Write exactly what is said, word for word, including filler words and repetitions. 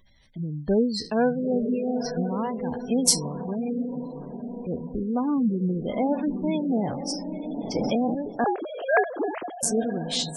And in those earlier years when I got into a ring, it belonged to me to everything else, to every other consideration.